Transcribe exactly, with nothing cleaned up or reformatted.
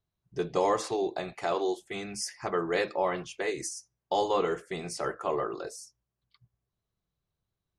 The dorsal and caudal fins have a red-orange base; all other fins are colorless.